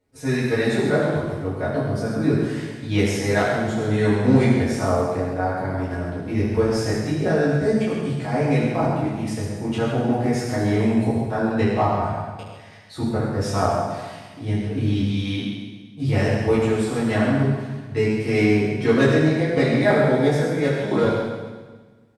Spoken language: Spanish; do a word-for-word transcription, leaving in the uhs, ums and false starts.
Se diferencia un gato porque los gatos no hacen ruido. Y ese era un sonido muy pesado que andaba caminando. Y después se tira del techo y cae en el patio y se escucha como que se cayó un costal de papa súper pesado. Y, y, y ya después yo soñando de que yo me tenía que pelear con esa criatura